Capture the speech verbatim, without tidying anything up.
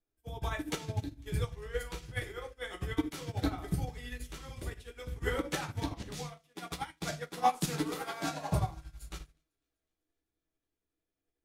Four by four, you look real big, real big, real tall. Your forty inch grills make you look real dapper. You work in the back, but you can't sit around.